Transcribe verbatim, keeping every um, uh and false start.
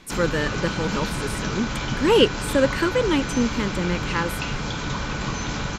for the, the whole health system. Great, so the COVID nineteen pandemic has